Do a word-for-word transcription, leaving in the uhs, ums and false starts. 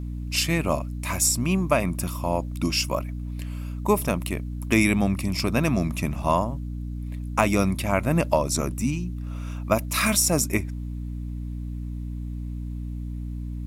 چرا تصمیم و انتخاب دشواره؟ گفتم که غیر ممکن شدن ممکنها، عیان کردن آزادی و ترس از